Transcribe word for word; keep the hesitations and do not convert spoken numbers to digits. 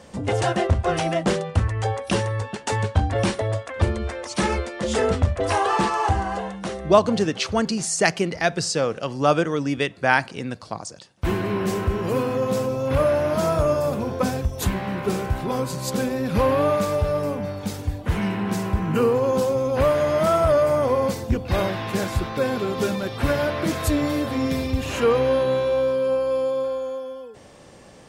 It's love it or leave it. Welcome to the twenty-second episode of Love It or Leave It Back in the Closet. Oh, back to the closet, stay home. You know your podcasts are better than that crappy T V show.